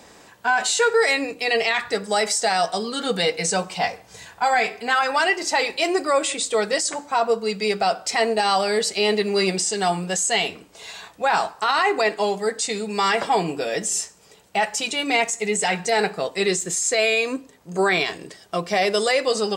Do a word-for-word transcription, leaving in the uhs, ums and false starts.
Uh, sugar in, in an active lifestyle, a little bit is okay. All right, now I wanted to tell you, in the grocery store, this will probably be about ten dollars, and in Williams-Sonoma the same. Well, I went over to my Home Goods at T J Maxx. It is identical. It is the same brand, okay? The label's a little